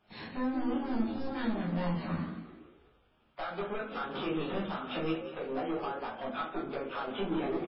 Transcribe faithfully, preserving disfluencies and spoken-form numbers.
การยกเลิกสารเคมีและสารชนิดเป็นนโยบายหลักของพรรคภูมิใจไทยที่มีอายุ